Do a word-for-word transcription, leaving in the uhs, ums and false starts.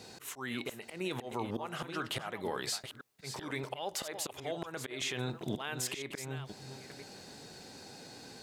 free in any of over one hundred categories, including all types of home renovation, landscaping,